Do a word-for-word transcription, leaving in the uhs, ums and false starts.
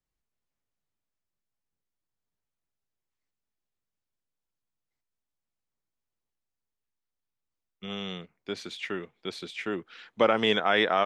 Mm, this is true. This is true. But I mean, I